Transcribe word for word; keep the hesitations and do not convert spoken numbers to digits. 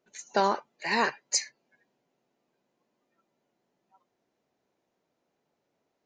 thought that